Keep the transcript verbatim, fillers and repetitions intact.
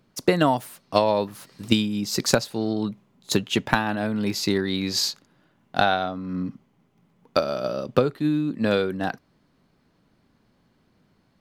spin-off of the successful to Japan-only series um, uh, Boku no Nat